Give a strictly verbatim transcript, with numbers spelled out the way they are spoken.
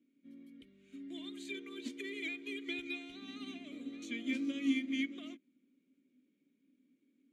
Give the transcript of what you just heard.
وامشي نشتي اني منام شي اللي